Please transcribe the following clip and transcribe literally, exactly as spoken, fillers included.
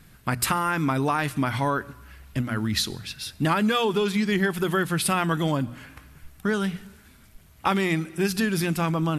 my time, my life, my heart, and my resources. Now, I know those of you that are here for the very first time are going, really? I mean, this dude is going to talk about money.